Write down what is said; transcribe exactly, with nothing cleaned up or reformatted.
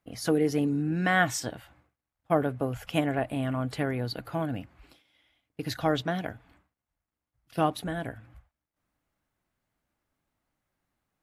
So it is a massive part of both Canada and Ontario's economy, because cars matter. Jobs matter.